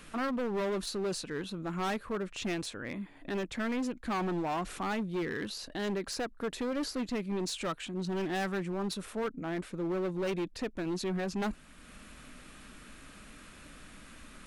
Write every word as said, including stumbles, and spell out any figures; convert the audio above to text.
Honorable Roll of Solicitors of the High Court of Chancery, and attorneys at common law five years, and except gratuitously taking instructions on an average once a fortnight for the will of Lady Tippins, who has nothing